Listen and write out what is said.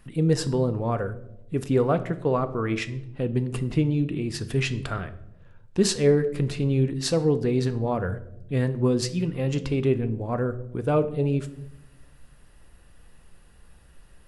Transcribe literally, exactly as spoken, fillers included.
immiscible in water if the electrical operation had been continued a sufficient time. This air continued several days in water and was even agitated in water without any